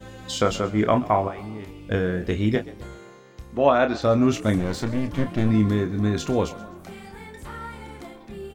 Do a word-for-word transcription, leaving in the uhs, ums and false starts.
Så, så vi omgraver egentlig øh, det hele. Hvor er det så, nu springer jeg så lige dybt ind i med, med stort